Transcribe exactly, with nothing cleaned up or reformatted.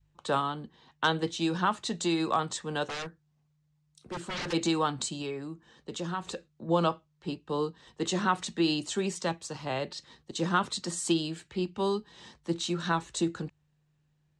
done and that you have to do unto another before they do unto you, that you have to one-up people, that you have to be three steps ahead, that you have to deceive people, that you have to control